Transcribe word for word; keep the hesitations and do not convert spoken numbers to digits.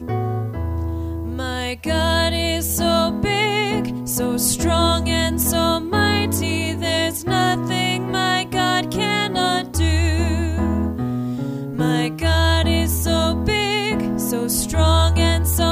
My God is so big, so strong and so mighty, there's nothing my God cannot do. My God is so big, so strong and so